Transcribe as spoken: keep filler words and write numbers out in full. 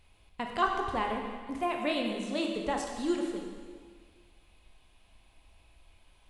I've got the platter, and that rain has laid the dust beautifully.